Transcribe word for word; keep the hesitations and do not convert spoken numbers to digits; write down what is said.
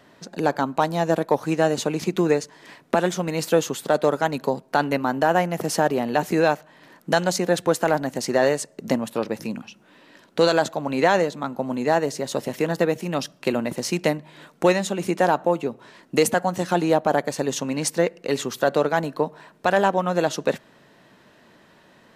la campaña de recogida de solicitudes para el suministro de sustrato orgánico tan demandada y necesaria en la ciudad, dando así respuesta a las necesidades de nuestros vecinos. Todas las comunidades, mancomunidades y asociaciones de vecinos que lo necesiten pueden solicitar apoyo de esta concejalía para que se les suministre el sustrato orgánico para el abono de la superficie.